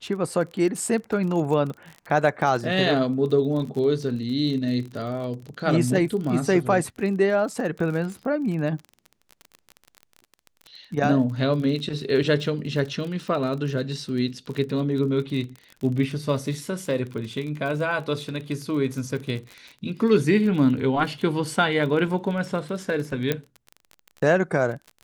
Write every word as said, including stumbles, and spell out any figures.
repetitiva, só que eles sempre estão inovando cada caso, É, entendeu? muda alguma coisa ali, né, e tal. Pô, cara, Isso aí, muito isso massa, aí velho. faz prender a série, pelo menos pra mim, né? E a... Não, realmente, assim, eu já tinha, já tinham me falado já de Suits, porque tem um amigo meu que o bicho só assiste essa série, pô. Ele chega em casa, ah, tô assistindo aqui Suits, não sei o quê. Inclusive, mano, eu acho que eu vou sair agora e vou começar essa série, sabia? Sério, cara?